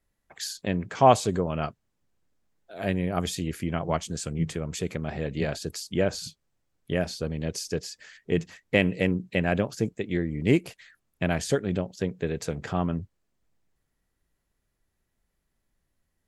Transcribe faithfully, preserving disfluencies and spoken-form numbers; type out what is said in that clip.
and costs are going up. I mean, obviously, if you're not watching this on YouTube, I'm shaking my head. Yes, it's yes, yes. I mean, it's it's it, and and and I don't think that you're unique, and I certainly don't think that it's uncommon.